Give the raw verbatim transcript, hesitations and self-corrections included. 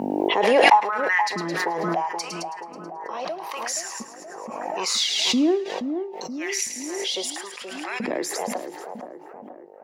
Have you ever met my friend Betty? I don't think so. Is she here? Yes, she's cooking burgers.